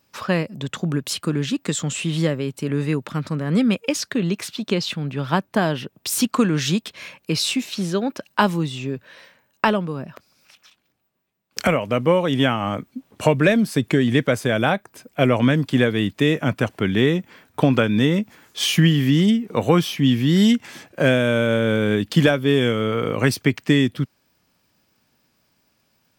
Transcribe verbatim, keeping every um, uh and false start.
frais de troubles psychologiques, que son suivi avait été levé au printemps dernier. Mais est-ce que l'explication du ratage psychologique est suffisante à vos yeux ? Alain Bauer. Alors d'abord, il y a un problème, c'est qu'il est passé à l'acte alors même qu'il avait été interpellé, condamné, suivi, resuivi, euh, qu'il avait euh, respecté tout